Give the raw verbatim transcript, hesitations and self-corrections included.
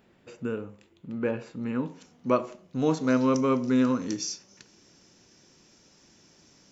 the best meal but most memorable meal is